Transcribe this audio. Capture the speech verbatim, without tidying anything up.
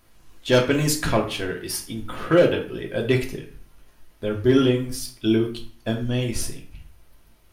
Japanese culture is incredibly addictive. Their buildings look amazing.